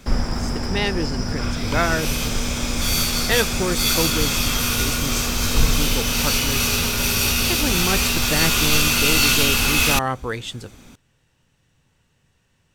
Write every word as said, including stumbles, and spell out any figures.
It's the Commanders of the Crimson Guard. And of course, Cobra's legal partners. Handling much the back-end, day-to-day H R operations of